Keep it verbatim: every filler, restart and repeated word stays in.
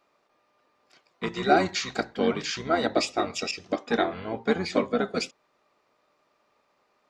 Ed i laici cattolici mai abbastanza si batteranno per risolvere questo